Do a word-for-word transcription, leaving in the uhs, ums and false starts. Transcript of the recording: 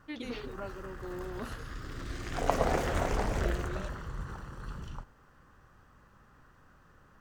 필드 오라 그러고.